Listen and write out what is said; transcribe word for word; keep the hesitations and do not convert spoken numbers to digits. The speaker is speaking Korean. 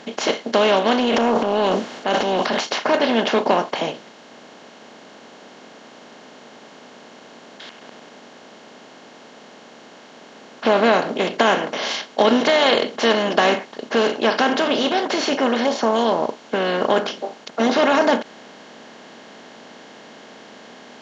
그치, 너희 어머니기도 하고 나도 같이 축하드리면 좋을 것 같아. 그러면 일단 언제쯤 날, 그 약간 좀 이벤트식으로 해서 그 어디 장소를 하나